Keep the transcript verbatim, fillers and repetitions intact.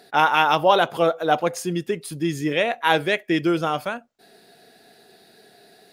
à, à avoir la, pro, la proximité que tu désirais avec tes deux enfants?